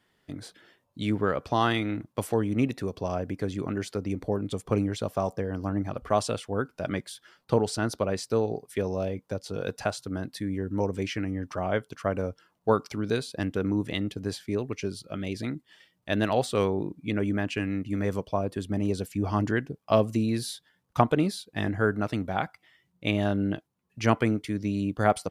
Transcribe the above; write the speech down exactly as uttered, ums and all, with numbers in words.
things. You were applying before you needed to apply because you understood the importance of putting yourself out there and learning how the process worked. That makes total sense. But I still feel like that's a, a testament to your motivation and your drive to try to work through this and to move into this field, which is amazing. And then also, you know, you mentioned you may have applied to as many as a few hundred of these companies and heard nothing back. And jumping to the perhaps the